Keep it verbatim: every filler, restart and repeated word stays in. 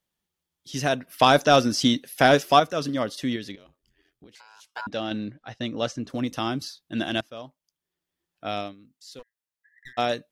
he's had five thousand five thousand yards two years ago, which has been done, I think, less than twenty times in the N F L. Um, so uh,